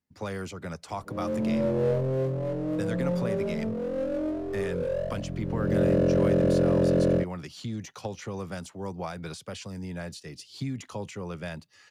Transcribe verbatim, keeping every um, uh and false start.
players are going to talk about the game, then they're going to play the game, and a bunch of people are going to enjoy themselves. It's going to be one of the huge cultural events worldwide, but especially in the United States, huge cultural event